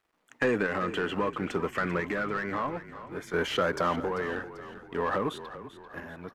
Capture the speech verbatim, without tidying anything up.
Hey there, hunters. Welcome to the Friendly Gathering Hall. This is Chi-Town Boy, your host, and let's